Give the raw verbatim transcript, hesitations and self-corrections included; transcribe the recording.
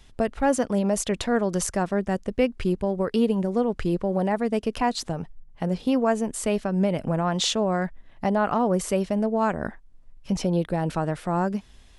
But presently Mister Turtle discovered that the big people were eating the little people whenever they could catch them, and that he wasn't safe a minute when on shore, and not always safe in the water," continued Grandfather Frog.